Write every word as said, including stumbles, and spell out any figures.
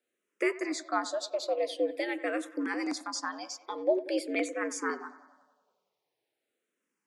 Té tres cossos que sobresurten a cadascuna de les façanes amb un pis més d'alçada.